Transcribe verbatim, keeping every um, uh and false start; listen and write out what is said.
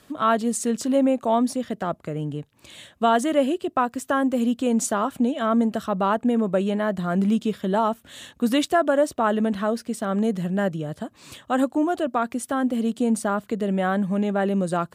आज इस सिलसिले में कौम से खिताब करेंगे। वाज़ेह रहे कि पाकिस्तान तहरीक इंसाफ ने आम इंतखाबात में मुबैना धांधली के खिलाफ गुज़िश्ता बरस पार्लियामेंट हाउस के सामने धरना दिया था और हुकूमत और पाकिस्तान तहरीक इंसाफ के दरमियान होने वाले मुज़ाकरात